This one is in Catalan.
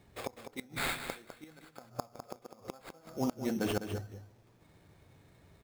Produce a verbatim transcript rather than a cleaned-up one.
una ambient de joia.